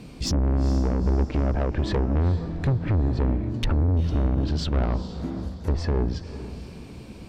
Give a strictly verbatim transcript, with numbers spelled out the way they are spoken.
working out how to say confusing Chinese names as well. This is